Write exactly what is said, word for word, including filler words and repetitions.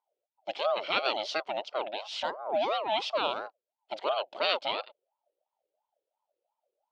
But you don't have any something that's going to be so really, really small. It's going to plant it.